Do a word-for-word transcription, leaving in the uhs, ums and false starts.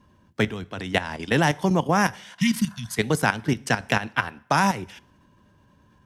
ไปโดยปริยาย หลาย ๆ คนบอกว่าให้ฝึกออกเสียงภาษาอังกฤษจากการอ่านป้าย